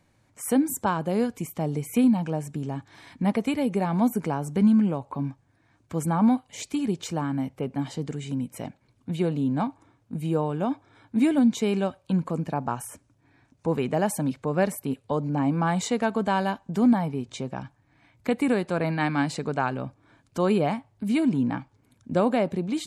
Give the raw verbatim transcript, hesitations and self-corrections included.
Sem spadajo tista lesena glasbila, na katera igramo z glasbenim lokom. Poznamo štiri člane te naše družinice. Violino, violo, violončelo in kontrabas. Povedala sem jih po vrsti, od najmanjšega godala do največjega. Katero je torej najmanjše godalo? To je violina. Dolga je približno